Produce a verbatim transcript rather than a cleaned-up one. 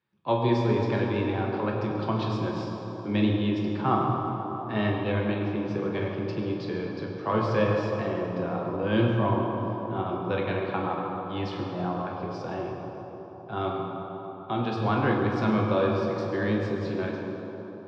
obviously it's gonna be in our collective consciousness for many years to come, and there are many things that we're gonna continue to to process and, uh, learn from, um, that are gonna come up years from now, like you're saying. Um, I'm just wondering with some of those experiences, you know